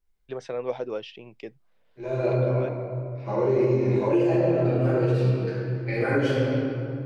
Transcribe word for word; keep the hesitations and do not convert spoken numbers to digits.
مثلا واحد وعشرين كده، لا لا، حوالي حوالي حوالي ألف وتمنمية وواحد وعشرين، يعني معانا شوية.